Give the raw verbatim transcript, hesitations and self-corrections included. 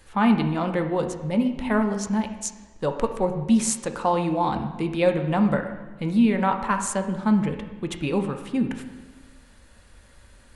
Find in yonder woods many perilous knights. They'll put forth beasts to call you on, they be out of number, and ye are not past seven hundred, which be over few.